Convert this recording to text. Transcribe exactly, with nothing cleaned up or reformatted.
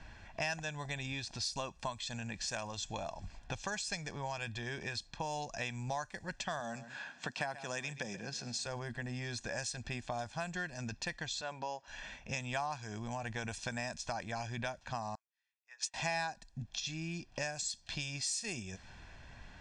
And then we're going to use the slope function in Excel as well. The first thing that we want to do is pull a market return for calculating betas. And so we're going to use the S and P five hundred and the ticker symbol in Yahoo. We want to go to finance dot yahoo dot com. It's H A T G S P C.